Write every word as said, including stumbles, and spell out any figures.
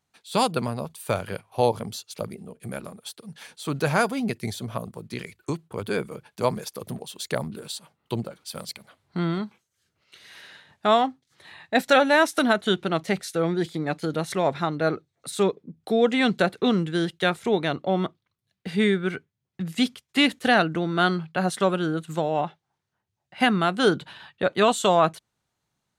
så hade man haft färre haremslavinnor i Mellanöstern. Så det här var ingenting som han var direkt upprörd över. Det var mest att de var så skamlösa, de där svenskarna. Mm. Ja, efter att ha läst den här typen av texter om vikingatida slavhandel så går det ju inte att undvika frågan om hur viktig träldomen, det här slaveriet, var hemma vid. Jag, jag sa att